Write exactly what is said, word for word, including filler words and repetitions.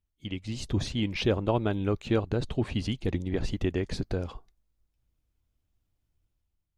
Il existe aussi une chaire Norman Lockyer d'astrophysique à l'université d'Exeter.